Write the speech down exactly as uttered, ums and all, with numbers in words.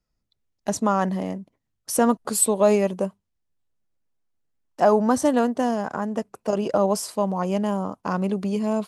اسمع عنها يعني. السمك الصغير ده. او مثلا لو انت عندك طريقة وصفة معينة اعمله بيها